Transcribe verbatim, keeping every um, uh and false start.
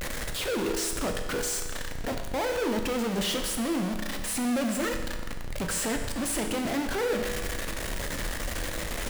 Curious, thought Chris, that all the letters of the ship's name seemed exact, except the second and third.